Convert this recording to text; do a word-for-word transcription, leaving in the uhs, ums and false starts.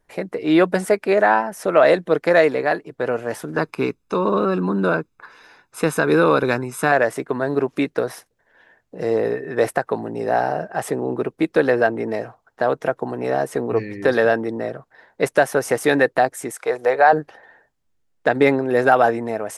Gente, y yo pensé que era solo a él porque era ilegal, y- pero resulta que todo el mundo ha- se ha sabido organizar, así como en grupitos eh, de esta comunidad, hacen un grupito y les dan dinero. Esta otra comunidad hace un grupito y le Eso. dan dinero. Esta asociación de taxis que es legal también les daba dinero.